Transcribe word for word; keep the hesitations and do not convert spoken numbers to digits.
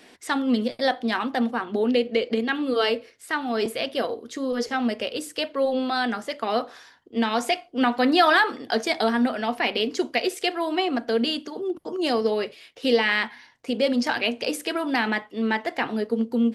Xong mình sẽ lập nhóm tầm khoảng bốn đến đến năm người, xong rồi sẽ kiểu chui vào trong mấy cái escape room, nó sẽ có nó sẽ nó có nhiều lắm. Ở trên ở Hà Nội nó phải đến chục cái escape room ấy, mà tớ đi cũng cũng nhiều rồi. Thì là thì bây giờ mình chọn cái, cái escape room nào mà mà tất cả mọi người cùng cùng